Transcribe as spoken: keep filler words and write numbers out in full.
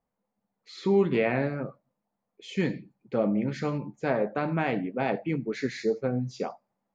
苏联逊的名声在丹麦以外并不是十分响。